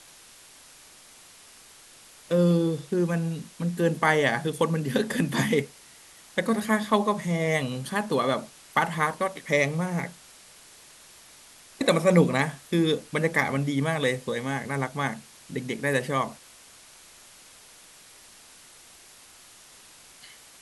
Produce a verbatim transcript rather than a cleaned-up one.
เออคือมันมันเกินไปอ่ะคือคนมันเยอะเกินไปแล้วก็ค่าเข้าก็แพงค่าตั๋วแบบฟาสต์พาสก็แพงมากแต่มันสนุกนะคือบรรยากาศมันดีมากเลยสวยมากน่ารักมากเด็กๆน่าจะชอบ